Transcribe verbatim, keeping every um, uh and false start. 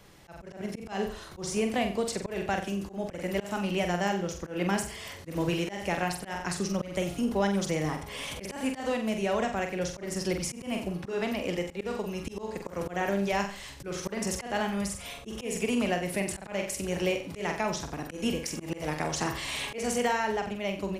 La puerta principal o si entra en coche por el parking, como pretende la familia dada los problemas de movilidad que arrastra a sus noventa y cinco años de edad. Está citado en media hora para que los forenses le visiten y comprueben el deterioro cognitivo que corroboraron ya los forenses catalanes y que esgrime la defensa para eximirle de la causa, para pedir eximirle de la causa. Esa será la primera incógnita